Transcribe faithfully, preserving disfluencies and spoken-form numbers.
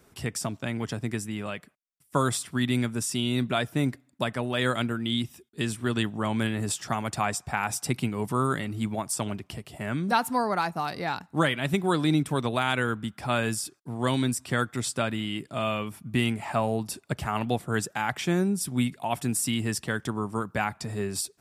kick something, which I think is the like first reading of the scene. But I think like a layer underneath is really Roman and his traumatized past taking over, and he wants someone to kick him. That's more what I thought, yeah. Right, and I think we're leaning toward the latter because Roman's character study of being held accountable for his actions, we often see his character revert back to his